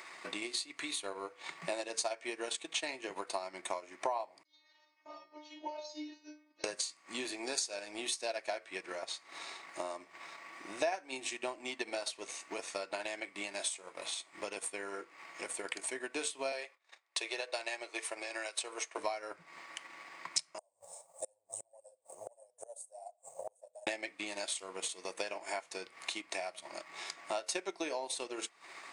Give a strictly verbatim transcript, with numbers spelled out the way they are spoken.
D H C P server, and that its I P address could change over time and cause you problems. Uh, what you want to see is that it's using this setting, use static I P address. Um, that means you don't need to mess with with uh, dynamic D N S service. But if they're if they're configured this way to get it dynamically from the internet service provider, um, then you want to, want to address that with a dynamic D N S service so that they don't have to keep tabs on it. Uh, typically, also there's